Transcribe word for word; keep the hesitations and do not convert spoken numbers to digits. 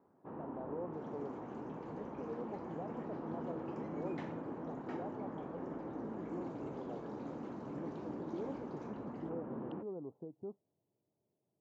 Salvador de todos. Es que debe motivarnos a tomar la decisión hoy, cambiar la manera en que tú y yo vivimos la vida. Si nos entendieron que Jesús sufrió en el libro de los Hechos,